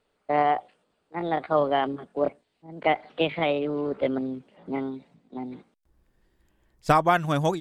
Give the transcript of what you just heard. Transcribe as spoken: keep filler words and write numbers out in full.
ก็นั่นล่ะเขาก็มากดมันก็แก้ไขอยู่แต่มันยังนั่นชาวบ้านห้วยฮก